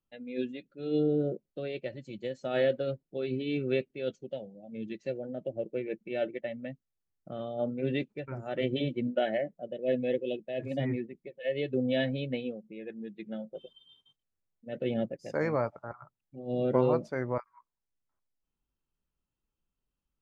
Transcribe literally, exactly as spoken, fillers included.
Music तो एक ऐसी चीज है, शायद कोई ही व्यक्ति अछूता होगा म्यूजिक से, वरना तो हर कोई व्यक्ति आज के टाइम में म्यूजिक के सहारे ही जिंदा है। अदरवाइज मेरे को लगता है कि ना, जी। म्यूजिक के शायद ये दुनिया ही नहीं होती अगर म्यूजिक ना होता तो। मैं तो यहाँ तक कहता सही हूँ। बात है। और बहुत सही बात।